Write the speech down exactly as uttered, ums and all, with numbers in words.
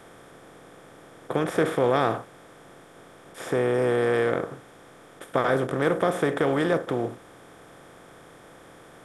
Quando você for lá, você faz o primeiro passeio, que é o Ilha Tour.